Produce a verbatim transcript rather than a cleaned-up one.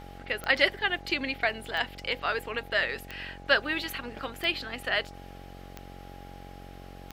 because I don't think I'd have too many friends left if I was one of those. But we were just having a conversation. I said,